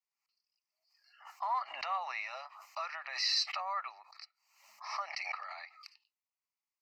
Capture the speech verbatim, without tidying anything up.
Aunt Dahlia uttered a startled, hunting cry.